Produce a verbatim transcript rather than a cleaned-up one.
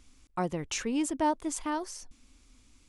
Are there trees about this house?